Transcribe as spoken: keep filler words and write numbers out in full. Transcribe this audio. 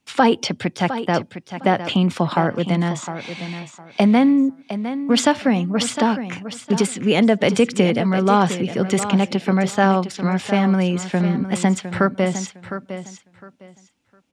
fight to protect fight that to protect that, that painful heart, that within, painful us. heart within us. And then and then we're suffering. We're, we're stuck. We're stuck. We just we end up addicted and we're lost. We feel disconnected from ourselves, from our families, from a sense of purpose.